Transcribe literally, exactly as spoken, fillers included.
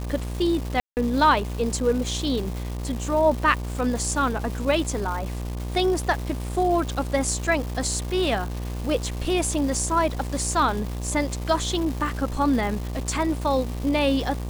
could feed their own life into a machine to draw back from the sun a greater life, things that could forge of their strength a spear, which, piercing the side of the sun, sent gushing back upon them a tenfold, nay, a